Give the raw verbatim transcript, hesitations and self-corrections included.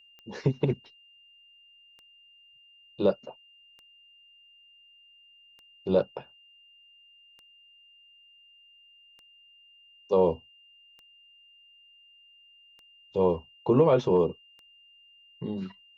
لا. لا. اه. اه كلهم عيال صغيرة. مم.